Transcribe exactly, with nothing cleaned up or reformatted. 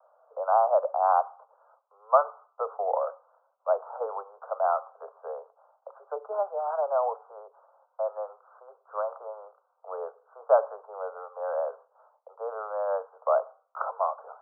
And I had asked months before, like, hey, will you come out to this thing? And she's like, yeah, yeah, I don't know, we'll see. And then she's drinking with, she's out drinking with Ramirez. And David Ramirez is like, come on, girl,